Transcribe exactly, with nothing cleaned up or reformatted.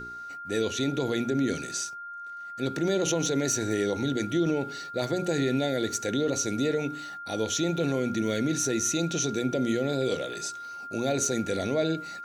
de doscientos veinte millones. En los primeros once meses de dos mil veintiuno, las ventas de Vietnam al exterior ascendieron a doscientos noventa y nueve mil seiscientos setenta millones de dólares, un alza interanual